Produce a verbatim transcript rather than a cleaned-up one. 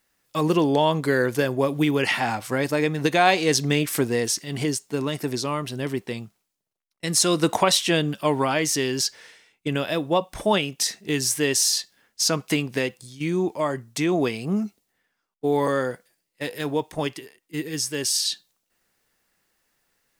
a little longer than what we would have, right? Like, I mean, the guy is made for this, and his the length of his arms and everything. And so the question arises, you know, at what point is this something that you are doing, or at, at what point is this